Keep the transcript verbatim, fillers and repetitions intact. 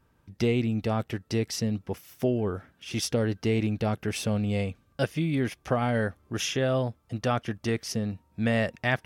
dating Doctor Dixon before she started dating Doctor Saunier. A few years prior, Rochelle and Doctor Dixon met after